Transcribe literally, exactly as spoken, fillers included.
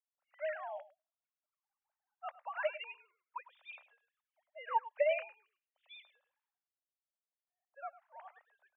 Fill abiding with Jesus and obeying Jesus. The promise is a